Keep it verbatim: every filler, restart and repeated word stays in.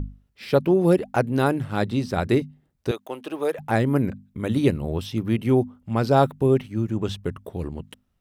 شتۄہُ وُہُر عدنان حاجی زادے تہٕ کنُتٔرہ وُہُر ایمن ملی یَن اوس یہِ ویڈیو مذاق پٲٹھۍ یوٹیوبَس پٮ۪ٹھ کھولمُت۔